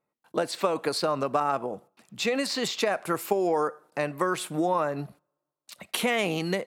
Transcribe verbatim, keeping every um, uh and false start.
Let's focus on the Bible. Genesis chapter four and verse one, Cain